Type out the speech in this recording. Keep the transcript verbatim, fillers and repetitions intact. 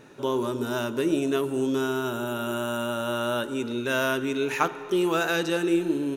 وما بينهما إلا بالحق وأجل